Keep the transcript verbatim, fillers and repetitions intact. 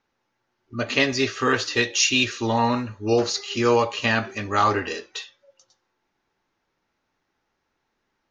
Mackenzie first hit Chief Lone Wolf's Kiowa camp and routed it.